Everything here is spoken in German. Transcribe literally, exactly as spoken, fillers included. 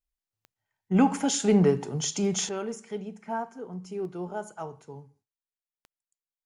Luke verschwindet und stiehlt Shirleys Kreditkarte und Theodoras Auto.